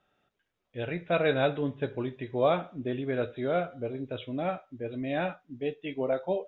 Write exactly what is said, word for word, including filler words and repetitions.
Herritarren ahalduntze politikoa, deliberazioa, berdintasuna bermea, behetik gorako